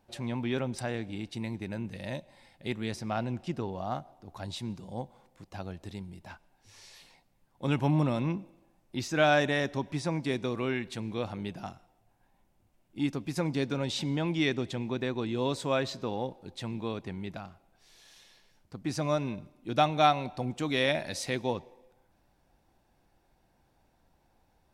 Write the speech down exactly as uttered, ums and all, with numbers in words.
청년부 여름 사역이 진행되는데 이를 위해서 많은 기도와 또 관심도 부탁을 드립니다. 오늘 본문은 이스라엘의 도피성 제도를 증거합니다. 이 도피성 제도는 신명기에도 증거되고 여호수아에서도 증거됩니다. 도피성은 요단강 동쪽에 세 곳,